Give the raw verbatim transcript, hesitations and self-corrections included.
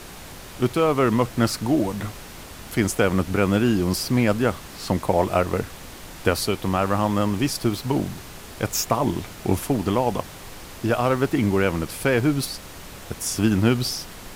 Utöver Mörtnäs gård finns det även ett bränneri och en smedja som Karl ärver. Dessutom ärver han en visthusbod, ett stall och en foderlada. I arvet ingår även ett fähus, ett svinhus,